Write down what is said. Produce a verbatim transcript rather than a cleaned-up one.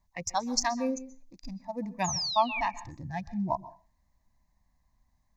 I tell you, Sanders, it can cover the ground far faster than I can walk.